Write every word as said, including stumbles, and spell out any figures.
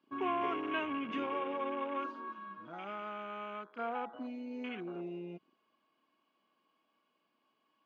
Po ng Diyos nakapiling.